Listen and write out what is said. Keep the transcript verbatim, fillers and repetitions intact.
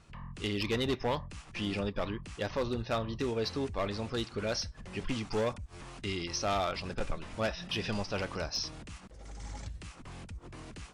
Et j'ai gagné des points, puis j'en ai perdu. Et à force de me faire inviter au resto par les employés de Colas, j'ai pris du poids, et ça, j'en ai pas perdu. Bref, j'ai fait mon stage à Colas.